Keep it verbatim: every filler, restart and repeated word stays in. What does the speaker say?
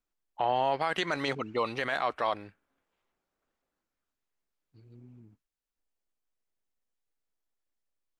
อ๋อภาคที่มันมีหุ่นยนต์ใช่ไหมอัลตรอนอืม